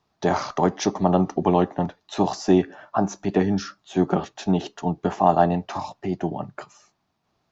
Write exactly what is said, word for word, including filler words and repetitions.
Der deutsche Kommandant Oberleutnant zur See Hans-Peter Hinsch zögerte nicht und befahl einen Torpedoangriff.